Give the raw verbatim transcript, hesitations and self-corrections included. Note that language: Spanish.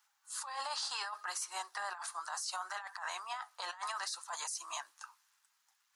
Fue elegido presidente de la fundación de la Academia el año de su fallecimiento.